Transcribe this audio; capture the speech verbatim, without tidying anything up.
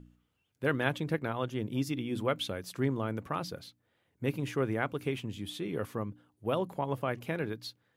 Their matching technology and easy-to-use websites streamline the process, making sure the applications you see are from well-qualified candidates